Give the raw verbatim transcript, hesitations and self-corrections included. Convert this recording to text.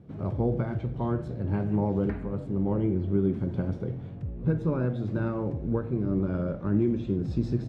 a whole batch of parts and had them all ready for us in the morning is really fantastic. Pencil Labs is now working on uh, our new machine, the C six